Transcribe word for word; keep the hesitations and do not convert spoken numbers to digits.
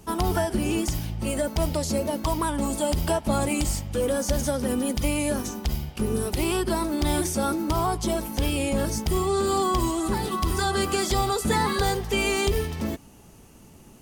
nube gris y de pronto llega con más luces que París. Tú eres el sol de mis días que me abrigan esas noches frías. Tú, tú sabes que yo no sé mentir.